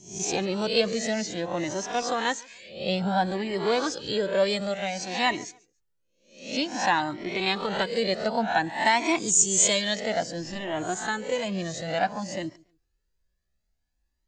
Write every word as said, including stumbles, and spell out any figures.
Y al mismo tiempo hicieron un estudio con esas personas eh, jugando videojuegos y otro viendo redes sociales. ¿Sí? O sea, tenían contacto directo con pantalla y sí, sí hay una alteración cerebral bastante, la disminución de la concentración.